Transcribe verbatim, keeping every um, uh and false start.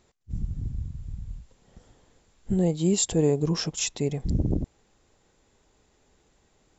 найди история игрушек четыре